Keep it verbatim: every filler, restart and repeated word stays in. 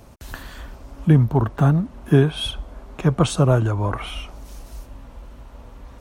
L'important és què passarà llavors.